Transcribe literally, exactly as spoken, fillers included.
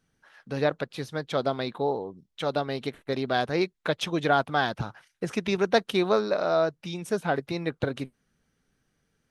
दो हज़ार पच्चीस में चौदह मई को, चौदह मई के करीब आया था। ये कच्छ गुजरात में आया था। इसकी तीव्रता केवल अ, तीन से साढ़े तीन रिक्टर की